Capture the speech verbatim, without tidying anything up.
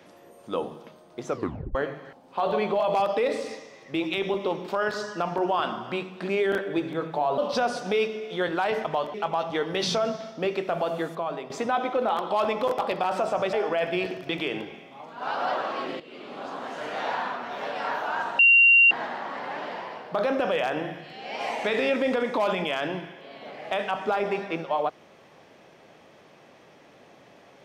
flow. It's a word. How do we go about this? Being able to first, number one, be clear with your call. Don't just make your life about, about your mission, make it about your calling. Sinabi ko na, ang calling ko, pakibasa, sabay, ready, begin. Maganda ba yan? Yes. Pwede nyo rin gawing calling yan? Yes. And apply it in